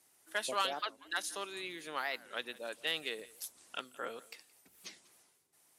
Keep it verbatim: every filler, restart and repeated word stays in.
Press wrong button. That's totally the reason why I, I did that. Dang it. I'm broke.